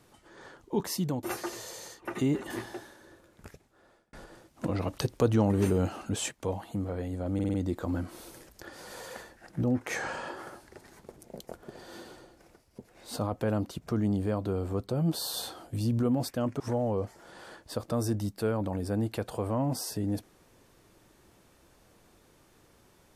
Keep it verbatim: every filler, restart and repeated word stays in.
occidentaux. Et bon, j'aurais peut-être pas dû enlever le, le support, il va, il va m'aider quand même. Donc ça rappelle un petit peu l'univers de Votoms. Visiblement c'était un peu souvent euh, certains éditeurs dans les années quatre-vingts, c'est une espèce